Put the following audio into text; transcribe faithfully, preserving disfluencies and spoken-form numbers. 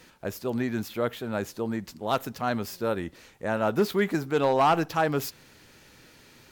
I still need instruction. I still need lots of time of study. And uh, this week has been a lot of time of